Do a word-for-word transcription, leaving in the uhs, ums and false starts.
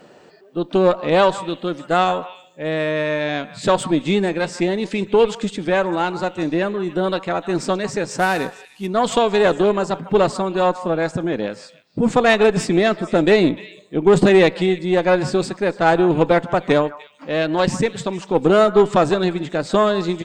doutor Elcio, doutor Vidal, é, Celso Medina, Graciane, enfim, todos que estiveram lá nos atendendo e dando aquela atenção necessária que não só o vereador, mas a população de Alta Floresta merece. Por falar em agradecimento também, eu gostaria aqui de agradecer ao secretário Roberto Patel. É, nós sempre estamos cobrando, fazendo reivindicações,